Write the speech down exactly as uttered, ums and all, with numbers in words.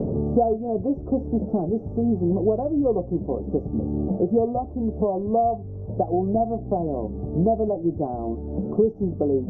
So, you know, this Christmas time, this season, whatever you're looking for at Christmas, if you're looking for love that will never fail, never let you down, Christians believe